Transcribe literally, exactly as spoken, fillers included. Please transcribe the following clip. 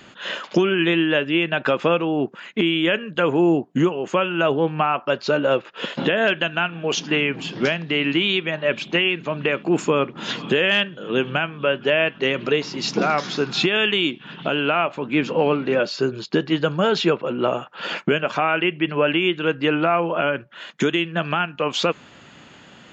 قل للذين كفروا إن ينتهوا يغفر لهم ما قد سلف. Tell the non-Muslims, when they leave and abstain from their kufr, then remember that they embrace Islam sincerely. Allah forgives all their sins. That is the mercy of Allah. When Khalid bin Walid radiallahu anh, during the month of Safar,